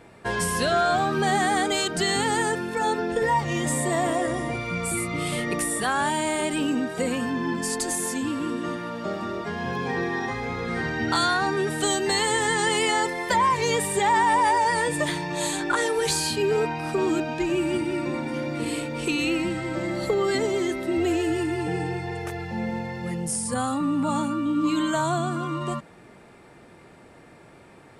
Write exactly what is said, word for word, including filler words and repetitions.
So many different places, exciting things to see, unfamiliar faces. I wish you could be here with me when someone you love